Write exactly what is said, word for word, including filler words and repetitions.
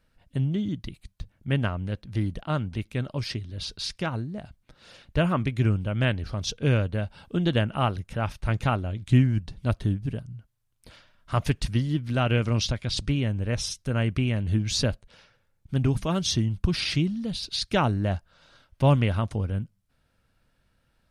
En ny dikt med namnet Vid anblicken av Schillers skalle, där han begrundar människans öde under den allkraft han kallar Gud, naturen. Han förtvivlar över de stackars benresterna i benhuset, men då får han syn på Schillers skalle, varmed han får en